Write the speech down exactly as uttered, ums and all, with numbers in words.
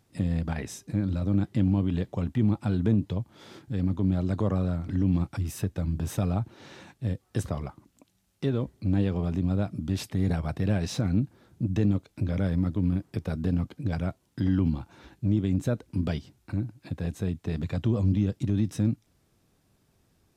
E, baiz, la donna immobile qual piuma al vento, emakume aldakorra da luma haizetan bezala, e, ez da hola. Edo, nahiago baldin bada beste era batera esan, denok gara emakume eta denok gara luma. Ni behintzat bai, eh? Eta ez zaite bekatu handia iruditzen